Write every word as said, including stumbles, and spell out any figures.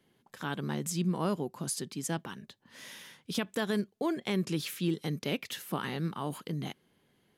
Gerade mal sieben Euro kostet dieser Band. Ich habe darin unendlich viel entdeckt, vor allem auch in der